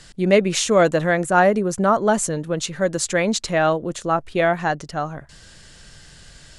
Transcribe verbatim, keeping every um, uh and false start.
You may be sure that her anxiety was not lessened when she heard the strange tale which Lapierre had to tell her.